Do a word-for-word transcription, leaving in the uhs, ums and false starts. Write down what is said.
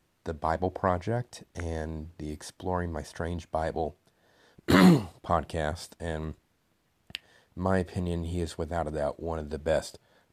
the Bible Project and the Exploring My Strange Bible podcast, and in my opinion, he is without a doubt one of the best